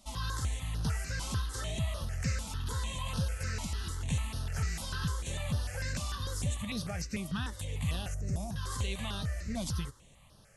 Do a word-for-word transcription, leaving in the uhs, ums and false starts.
Produced by Steve Mack. Yeah, Steve. Oh. Steve Mack. You know Steve.